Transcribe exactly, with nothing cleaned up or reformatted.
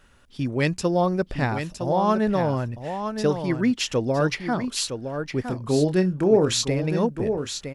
He went along the path, went along on, the and path on, on till he reached a large house a large with house, a golden door standing open. Door sta